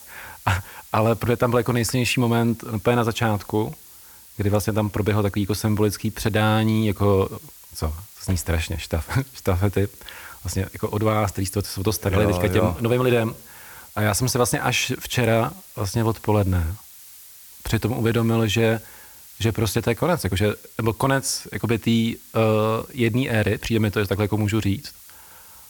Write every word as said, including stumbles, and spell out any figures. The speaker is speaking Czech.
ale protože tam byl jako nejsilnější moment úplně na začátku, kdy vlastně tam proběhlo takový jako symbolický předání, jako, co, to zní strašně, štaf, štafety, vlastně jako od vás, kteří jste se o to starali jo, teďka těm jo. novým lidem. A já jsem se vlastně až včera vlastně odpoledne při tom uvědomil, že, že prostě to je konec, jakože, nebo konec jakoby té uh, jedné éry, přijde mi to, že takhle jako můžu říct.